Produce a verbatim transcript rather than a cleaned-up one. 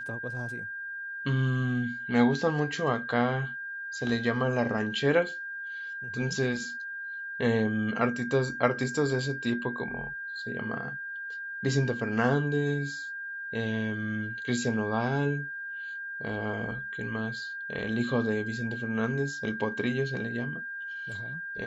o cosas así. Mm, me gustan mucho acá, se les llama las rancheras. Ujú. Entonces, em, artistas, artistas de ese tipo como se llama Vicente Fernández, em, Cristian Nodal, ah, ¿quién más? El hijo de Vicente Fernández, el Potrillo se le llama. Ajá.